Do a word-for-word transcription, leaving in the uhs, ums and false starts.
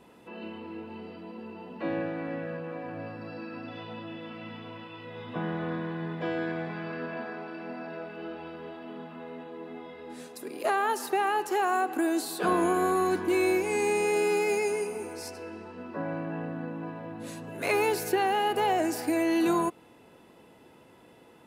Твоя свята присутність, місце, де схилю.